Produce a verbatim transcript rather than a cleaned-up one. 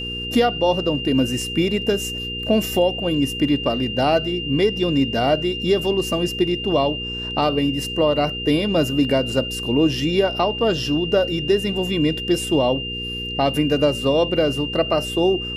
que abordam temas espíritas com foco em espiritualidade, mediunidade e evolução espiritual, além de explorar temas ligados à psicologia, autoajuda e desenvolvimento pessoal. A venda das obras ultrapassou